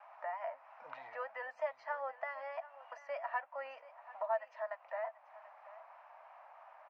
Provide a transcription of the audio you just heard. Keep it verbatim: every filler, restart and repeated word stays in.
है। जो दिल से अच्छा होता है उसे हर कोई बहुत अच्छा लगता है।